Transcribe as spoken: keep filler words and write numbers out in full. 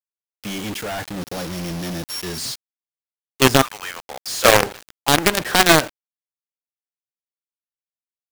the interacting with Lightning in minutes is is unbelievable. So I'm going to kind of